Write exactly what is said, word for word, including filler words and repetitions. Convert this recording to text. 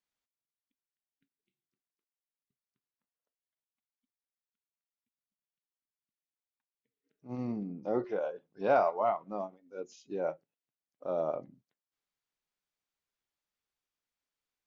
Mm, okay. Yeah, wow. No, I mean that's yeah. Um